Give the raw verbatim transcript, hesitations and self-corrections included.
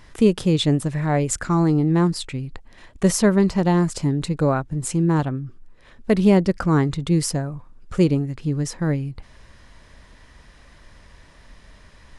the occasions of Harry's calling in Mount Street, the servant had asked him to go up and see Madame, but he had declined to do so, pleading that he was hurried.